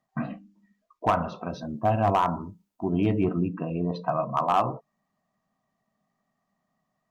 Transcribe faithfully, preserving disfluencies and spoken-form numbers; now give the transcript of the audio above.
Quan es presentara l'amo, podria dir-li que ell estava malalt?